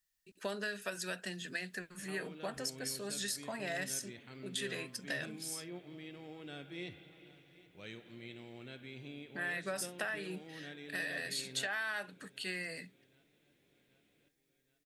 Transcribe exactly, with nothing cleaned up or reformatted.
E quando eu fazia o atendimento, eu via o quanto as حوله pessoas يسبحون desconhecem o بحمد direito ربهم delas. ويؤمنون به ويؤمنون به É, igual você tá aí, ويستغفرون é, للذين chateado porque